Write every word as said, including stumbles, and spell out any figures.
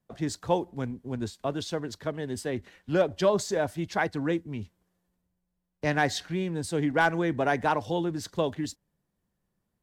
his coat when, when the other servants come in and say, look, Joseph, he tried to rape me. And I screamed, and so he ran away, but I got a hold of his cloak. Here's